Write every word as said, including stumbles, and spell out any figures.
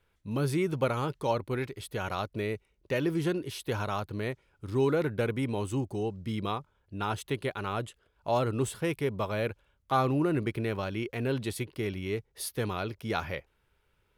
مزید برآں، کارپوریٹ اشتہارات نے ٹیلی ویژن اشتہارات میں رولر ڈربی موضوع کو بیمہ، ناشتے کے اناج اور نسخے کے بغیر قانوناً بکنے والی اینالجیسک کے لیے استعمال کیا ہے۔